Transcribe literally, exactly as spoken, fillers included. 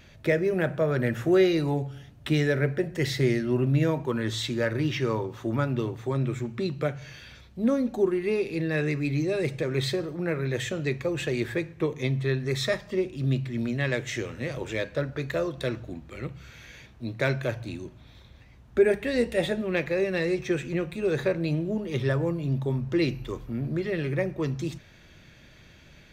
que había una pava en el fuego, que de repente se durmió con el cigarrillo fumando, fumando su pipa. No incurriré en la debilidad de establecer una relación de causa y efecto entre el desastre y mi criminal acción, ¿eh? O sea, tal pecado, tal culpa, ¿no? Tal castigo. Pero estoy detallando una cadena de hechos y no quiero dejar ningún eslabón incompleto. Miren el gran cuentista